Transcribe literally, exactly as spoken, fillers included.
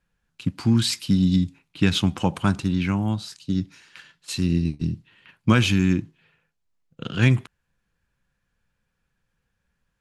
qui pousse, qui, qui a son propre intelligence, qui, c'est, moi, j'ai, rien que